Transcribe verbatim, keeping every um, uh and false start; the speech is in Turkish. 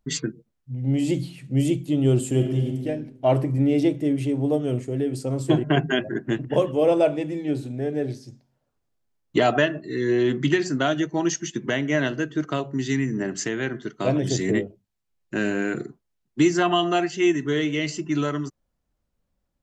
İşte Müzik, müzik dinliyoruz sürekli git gel. Artık dinleyecek de bir şey bulamıyorum. Şöyle bir sana sorayım. Bu, bu aralar ne dinliyorsun? Ne önerirsin? ya ben e, bilirsin daha önce konuşmuştuk. Ben genelde Türk halk müziğini dinlerim. Severim Türk Ben halk de çok müziğini. severim. E, Bir zamanlar şeydi böyle gençlik yıllarımız